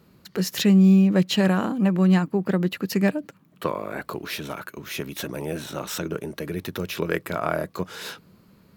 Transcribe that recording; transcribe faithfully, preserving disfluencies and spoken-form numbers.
zpestření večera nebo nějakou krabičku cigaret? To jako už je, zá, už je víceméně zásah do integrity toho člověka a jako